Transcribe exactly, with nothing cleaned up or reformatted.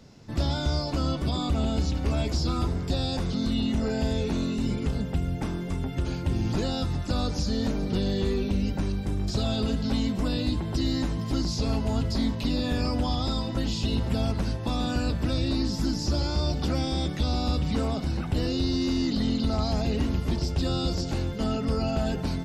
Down upon us like some deadly rain, left us in pain, silently waited for someone to care, while machine gun fire plays the soundtrack of your daily life. It's just not right,